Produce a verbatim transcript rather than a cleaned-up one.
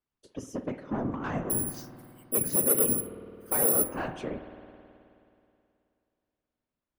specific home islands exhibiting phylopatry.